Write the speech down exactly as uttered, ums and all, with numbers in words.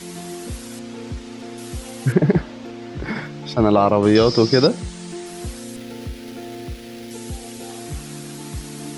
عشان العربيات وكده.